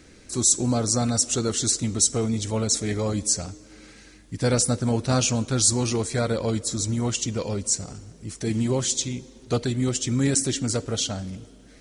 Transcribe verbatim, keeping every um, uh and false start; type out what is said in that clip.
Chrystus umarł za nas przede wszystkim, by spełnić wolę swojego Ojca. I teraz na tym ołtarzu On też złoży ofiarę Ojcu z miłości do Ojca. I w tej miłości, do tej miłości my jesteśmy zapraszani.